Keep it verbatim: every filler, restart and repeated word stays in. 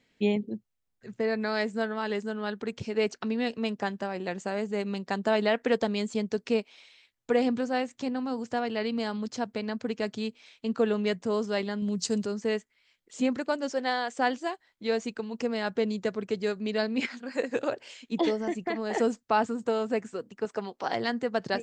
Pienso. Pero no, es normal, es normal, porque de hecho a mí me, me encanta bailar, ¿sabes? De, me encanta bailar, pero también siento que, por ejemplo, ¿sabes qué? No me gusta bailar y me da mucha pena porque aquí en Colombia todos bailan mucho, entonces siempre cuando suena salsa, yo así como que me da penita porque yo miro a mi alrededor y todos así como esos pasos todos exóticos, como para adelante, para atrás.